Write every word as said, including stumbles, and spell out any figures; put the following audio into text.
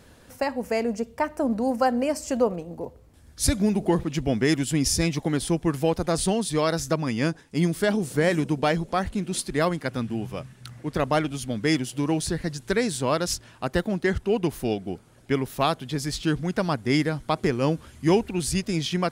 Ferro Velho de Catanduva neste domingo. Segundo o Corpo de Bombeiros, o incêndio começou por volta das onze horas da manhã em um ferro velho do bairro Parque Industrial em Catanduva. O trabalho dos bombeiros durou cerca de três horas até conter todo o fogo. Pelo fato de existir muita madeira, papelão e outros itens de material